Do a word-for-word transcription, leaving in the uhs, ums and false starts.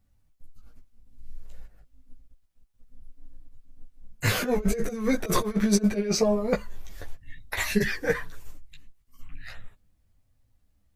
T'as trouvé t'as trouvé plus intéressant, hein.